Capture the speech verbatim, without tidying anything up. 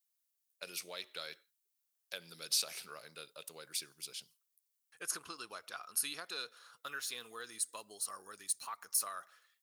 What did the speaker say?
and is wiped out in the mid-second round at, at the wide receiver position. It's completely wiped out. And so you have to understand where these bubbles are, where these pockets are.